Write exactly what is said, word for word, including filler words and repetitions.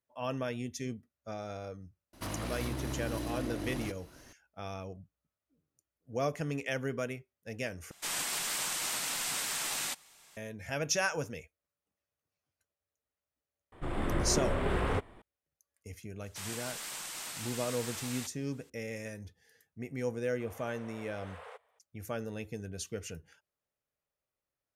on my YouTube, um, on my YouTube channel, on the video, uh, welcoming everybody again and have a chat with me. So if you'd like to do that, move on over to YouTube and meet me over there. You'll find the, um, you'll find the link in the description.